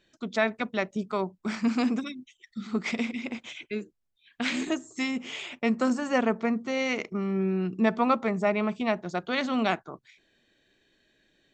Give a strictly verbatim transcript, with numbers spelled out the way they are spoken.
Escuchar que platico. Entonces, como que es sí. Entonces, de repente, mm, me pongo a pensar, imagínate, o sea, tú eres un gato